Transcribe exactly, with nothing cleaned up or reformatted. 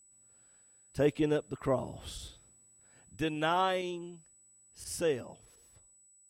taking up the cross, denying self,